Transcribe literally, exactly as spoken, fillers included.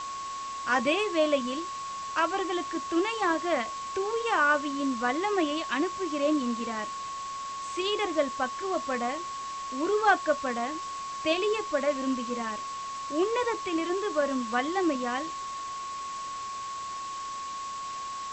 அதே வேளையில் அவர்களுக்கு துணையாக தூய ஆவியின் வல்லமையை அனுப்புகிறேன் என்கிறார். சீடர்கள் பக்குவப்பட, உருவாக்கப்பட, தெளியப்பட விரும்புகிறார். உன்னதத்திலிருந்து வரும் வல்லமையால்